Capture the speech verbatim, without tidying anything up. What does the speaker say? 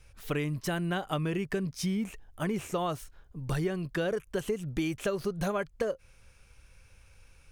फ्रेंचांना American चीज आणि sauce भयंकर तसेच बेचवसुद्धा वाटतं.